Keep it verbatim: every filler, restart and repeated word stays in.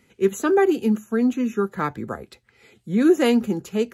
If somebody infringes your copyright, you then can take